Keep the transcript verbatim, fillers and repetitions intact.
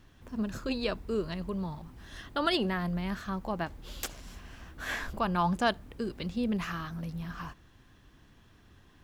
แต่มันคือเหยียบอึไงคุณหมอแล้วมันอีกนานไหมคะกว่าแบบกว่าน้องจะอึเป็นที่เป็นทางอะไรเงี้ยค่ะ